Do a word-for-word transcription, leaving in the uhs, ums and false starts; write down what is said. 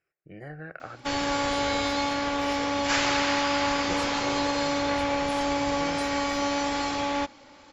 Never